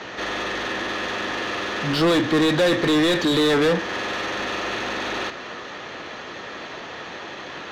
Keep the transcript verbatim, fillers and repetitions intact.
Джой, передай привет Леве.